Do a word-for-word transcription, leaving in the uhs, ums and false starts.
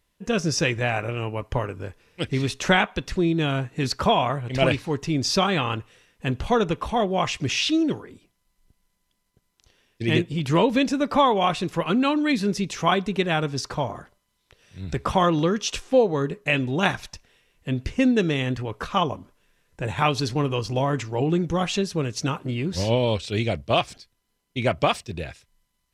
It doesn't say that. I don't know what part of the... He was trapped between uh, his car, a twenty fourteen Scion, and part of the car wash machinery. Did he and get... he drove into the car wash, and for unknown reasons, he tried to get out of his car. Mm. The car lurched forward and left and pinned the man to a column that houses one of those large rolling brushes when it's not in use. Oh, so he got buffed. He got buffed to death.